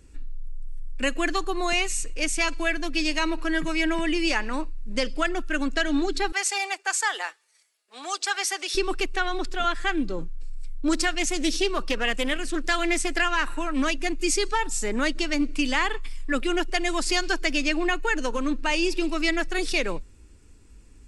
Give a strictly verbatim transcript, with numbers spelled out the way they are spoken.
Recuerdo cómo es ese acuerdo que llegamos con el gobierno boliviano, del cual nos preguntaron muchas veces en esta sala. Muchas veces dijimos que estábamos trabajando. Muchas veces dijimos que para tener resultados en ese trabajo no hay que anticiparse, no hay que ventilar lo que uno está negociando hasta que llegue a un acuerdo con un país y un gobierno extranjero.